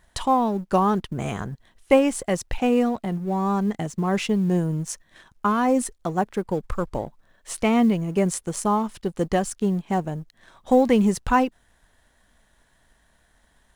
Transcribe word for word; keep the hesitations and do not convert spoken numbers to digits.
tall, gaunt man, face as pale and wan as Martian moons, eyes electrical purple, standing against the soft of the dusking heaven, holding his pipe